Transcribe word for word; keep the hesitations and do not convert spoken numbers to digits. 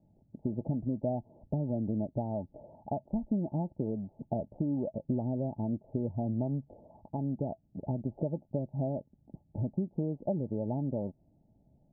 She was accompanied there by Wendy McDowell. Uh, chatting afterwards uh, to Lila and to her mum, and uh, I discovered that her, her teacher is Olivia Landell.